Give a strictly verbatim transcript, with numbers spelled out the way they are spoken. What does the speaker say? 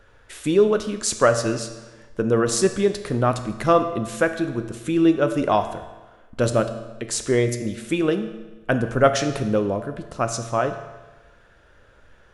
feel what he expresses, then the recipient cannot become infected with the feeling of the author, does not experience any feeling, and the production can no longer be classified